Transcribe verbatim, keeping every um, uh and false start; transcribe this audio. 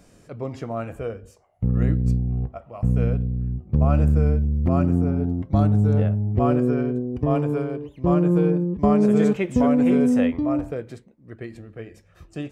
a bunch of minor thirds. Root, uh, well, third, minor third, minor third, minor third, yeah. minor third, minor third, minor third, minor so third. So it just keeps minor repeating. Third, minor third, just repeats and repeats. So you